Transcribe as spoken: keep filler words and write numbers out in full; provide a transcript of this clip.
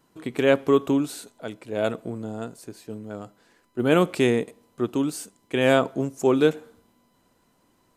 que crea Pro Tools al crear una sesión nueva. Primero que Pro Tools crea un folder